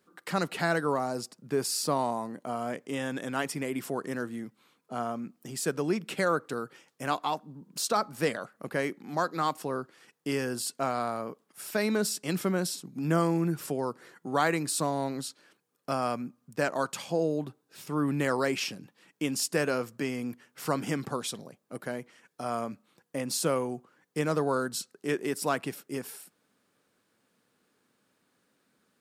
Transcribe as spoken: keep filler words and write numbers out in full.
kind of categorized this song uh, in a nineteen eighty-four interview. Um, he said the lead character, and I'll, I'll stop there, okay? Mark Knopfler is uh, famous, infamous, known for writing songs um, that are told through narration instead of being from him personally, okay? Um, and so, in other words, it, it's like if if